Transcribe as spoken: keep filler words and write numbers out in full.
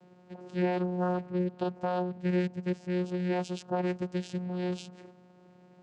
Verba bruta, pau, direito de defesa e essas quarenta testemunhas.